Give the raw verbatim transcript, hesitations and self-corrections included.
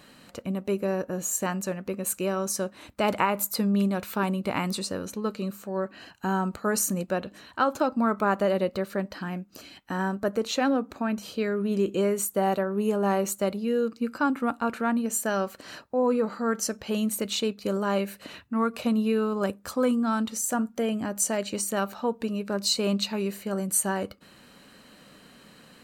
in a bigger uh, sense or in a bigger scale. So that adds to me not finding the answers I was looking for um, personally, but I'll talk more about that at a different time. Um, but the general point here really is that I realized that you you can't run, outrun yourself or your hurts or pains that shaped your life, nor can you like cling on to something outside yourself, hoping it will change how you feel inside.